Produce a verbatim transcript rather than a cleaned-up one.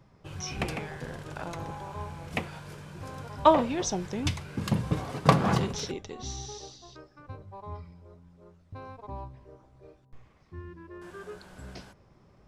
Here. Oh. Oh, here's something. Let's see this.